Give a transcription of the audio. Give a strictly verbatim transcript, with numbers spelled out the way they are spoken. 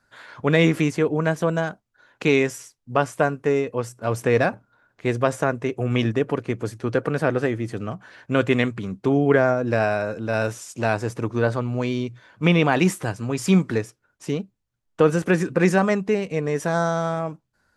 Un edificio, una zona que es bastante aus- austera, que es bastante humilde, porque pues si tú te pones a ver los edificios, ¿no? No tienen pintura, la- las, las estructuras son muy minimalistas, muy simples, ¿sí? Entonces, preci- precisamente en esa